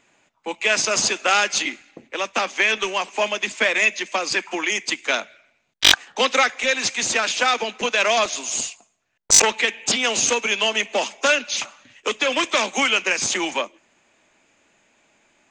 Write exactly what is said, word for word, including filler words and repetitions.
porque essa cidade ela está vendo uma forma diferente de fazer política contra aqueles que se achavam poderosos, porque tinham um sobrenome importante. Eu tenho muito orgulho, André Silva,